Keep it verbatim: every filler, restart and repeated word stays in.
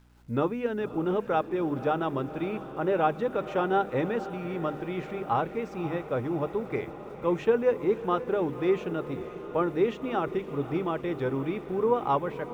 નવી અને પુનઃપ્રાપ્ય ઉર્જાના મંત્રી અને રાજ્યકક્ષાના એમએસડીઈ મંત્રી શ્રી આર કે સિંહે કહ્યું હતું કે કૌશલ્ય એકમાત્ર ઉદ્દેશ નથી, પણ દેશની આર્થિક વૃદ્ધિ માટે જરૂરી પૂર્વ આવશ્યકતા